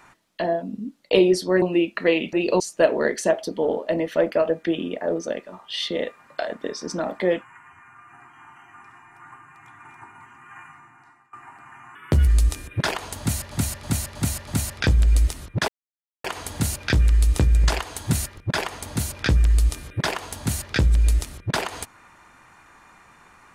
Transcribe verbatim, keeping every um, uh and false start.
um, A's were the only grade, the O's that were acceptable, and if I got a B, I was like, oh shit, uh, this is not good.